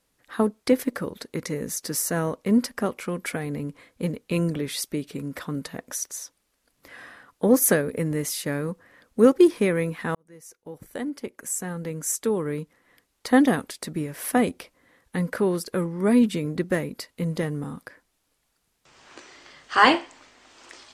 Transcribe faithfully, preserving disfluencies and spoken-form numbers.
how difficult it is to sell intercultural training in English-speaking contexts. Also in this show, we'll be hearing how this authentic-sounding story turned out to be a fake and caused a raging debate in Denmark. Hej,